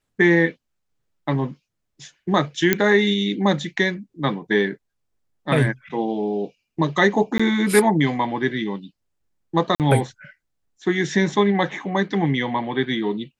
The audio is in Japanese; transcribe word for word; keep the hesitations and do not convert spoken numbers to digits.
で、あの、まあ、重大、まあ、事件なので、えっはい。と、まあ、外国でも身を守れるように、またあの、はい。そういう戦争に巻き込まれても身を守れるようにっ